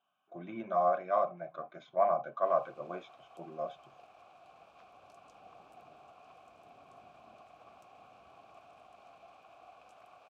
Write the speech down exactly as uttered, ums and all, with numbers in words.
kui Liina Ariadnega, kes vanade kaladega võistlus tulla astus.